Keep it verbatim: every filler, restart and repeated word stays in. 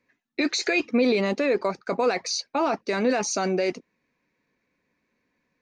Ükskõik milline töökoht ka poleks, alati on ülesandeid.